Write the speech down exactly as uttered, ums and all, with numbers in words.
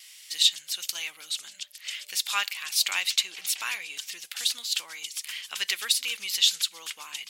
Positions with Leah Roseman. This podcast strives to inspire you through the personal stories of a diversity of musicians worldwide.